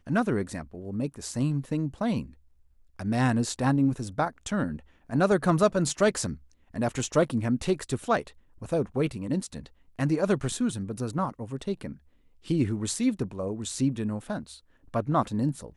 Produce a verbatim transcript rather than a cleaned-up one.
Another example will make the same thing plain. A man is standing with his back turned. Another comes up and strikes him, and after striking him takes to flight, without waiting an instant, and the other pursues him but does not overtake him. He who received the blow received an offense, but not an insult.